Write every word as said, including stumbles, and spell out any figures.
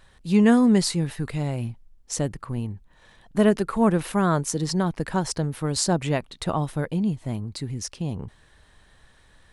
"You know, Monsieur Fouquet," said the Queen, "that at the court of France it is not the custom for a subject to offer anything to his king."